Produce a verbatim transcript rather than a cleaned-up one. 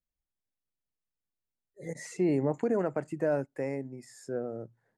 Eh sì, ma pure una partita a tennis.